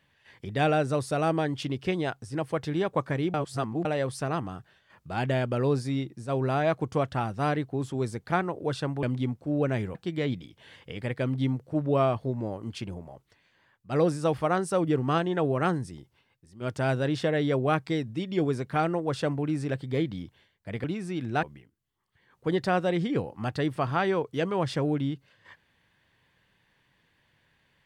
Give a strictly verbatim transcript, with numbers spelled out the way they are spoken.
Idara za usalama nchini Kenya zinafuatilia kwa karibu sambula ya usalama baada ya balozi za Ulaya kutoa tahadhari kuhusu uwezekano wa shambulio mji mkuu wa Nairobi kigaidi e, katika mji mkubwa humo nchini humo. Balozi za Ufaransa, Ujerumani na Uholanzi zimewatahadharisha raia wake dhidi ya uwezekano wa shambulizi la kigaidi katika lizi la Nairobi. Kwenye tahadhari hiyo, mataifa hayo yamewashauri